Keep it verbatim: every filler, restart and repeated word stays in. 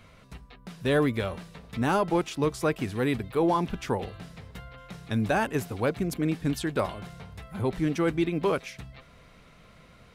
There we go. Now Butch looks like he's ready to go on patrol. And that is the Webkinz Mini Pincer dog. I hope you enjoyed meeting Butch.